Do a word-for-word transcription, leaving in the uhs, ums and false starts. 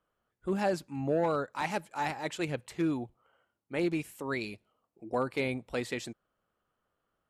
Who has more? I have. I actually have two, maybe three, working PlayStation